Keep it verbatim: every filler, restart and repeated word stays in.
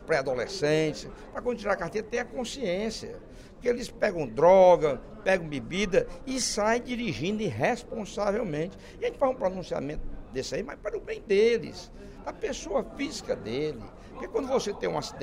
Pré-adolescentes, para quando tirar a carteira ter a consciência. Porque eles pegam droga, pegam bebida e saem dirigindo irresponsavelmente. E a gente faz um pronunciamento desse aí, mas para o bem deles, da pessoa física dele. Porque quando você tem um acidente,